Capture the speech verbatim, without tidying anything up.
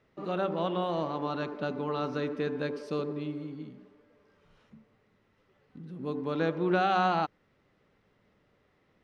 করে বলো আমার একটা ঘোড়া যাইতে দেখছো নি? যুবক বলে বুড়া